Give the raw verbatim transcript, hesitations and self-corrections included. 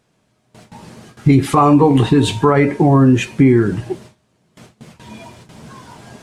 He fondled his bright orange beard.